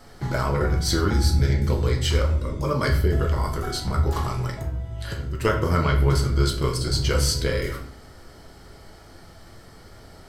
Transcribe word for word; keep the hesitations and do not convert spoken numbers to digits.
Ballard series named The Late Show by one of my favorite authors, Michael Connelly. The track behind my voice in this post is Just Stay